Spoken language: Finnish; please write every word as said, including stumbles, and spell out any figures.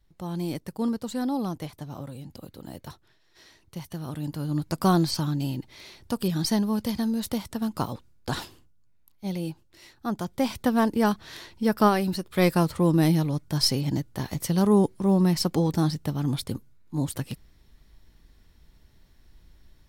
Niin, että kun me tosiaan ollaan tehtäväorientoituneita, tehtäväorientoitunutta kansaa, niin tokihan sen voi tehdä myös tehtävän kautta. Eli antaa tehtävän ja jakaa ihmiset breakout-ruumeihin ja luottaa siihen, että, että siellä ru- ruumeissa puhutaan sitten varmasti muustakin.